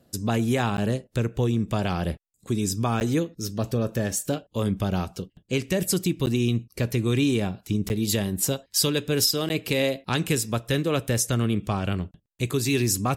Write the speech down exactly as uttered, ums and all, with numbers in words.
sbagliare per poi imparare. Quindi sbaglio, sbatto la testa, ho imparato. E il terzo tipo di categoria di intelligenza sono le persone che anche sbattendo la testa non imparano e così risbattono